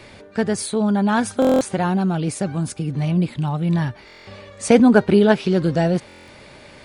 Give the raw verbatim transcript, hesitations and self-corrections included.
kada su na naslovnim stranama lisabonskih dnevnih novina sedmog aprila hiljadu devetsto